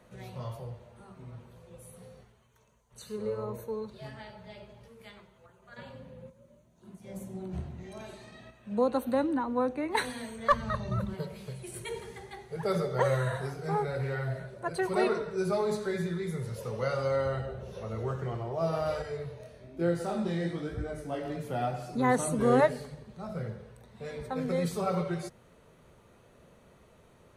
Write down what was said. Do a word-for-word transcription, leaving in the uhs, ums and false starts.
It's awful. Oh, mm. It's really so, awful. Yeah, I have like two kind of pork pie. It's just one pork. Both of them not working? Uh, no, it doesn't matter. There's internet here. But whatever, there's always crazy reasons. It's the weather, or they're working on a line. There are some days where the internet's lightning fast. Yes, some good. Days, nothing. And, and but you still have a good.